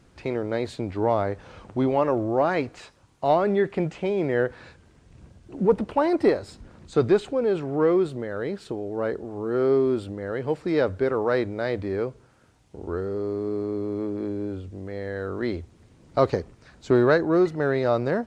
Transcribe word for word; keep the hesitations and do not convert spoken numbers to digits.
container nice and dry, we want to write on your container what the plant is. So this one is rosemary, so we'll write rosemary. Hopefully you have better writing than I do. Rosemary. Okay, so we write rosemary on there.